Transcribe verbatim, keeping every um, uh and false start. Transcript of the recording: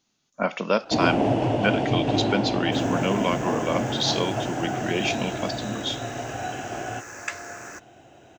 After that time, medical dispensaries were no longer allowed to sell to recreational customers.